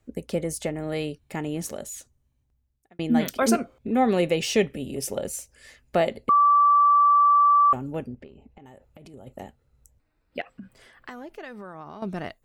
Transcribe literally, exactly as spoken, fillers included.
the kid is generally kind of useless. I mean, like, or some... n- normally they should be useless, but John wouldn't be, and I, I do like that. Yeah. I like it overall, but it,